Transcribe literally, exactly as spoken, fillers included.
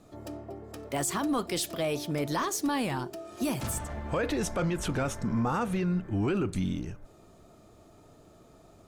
Das Hamburg-Gespräch mit Lars Meyer. Jetzt. Heute ist bei mir zu Gast Marvin Willoughby.